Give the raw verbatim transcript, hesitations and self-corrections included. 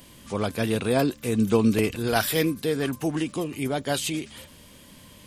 por la calle Real, en donde la gente del público iba casi